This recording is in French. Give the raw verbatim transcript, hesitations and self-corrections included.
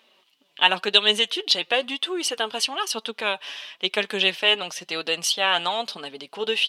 Alors que dans mes études, j'avais pas du tout eu cette impression-là, surtout que l'école que j'ai faite, donc c'était Audencia à Nantes, on avait des cours de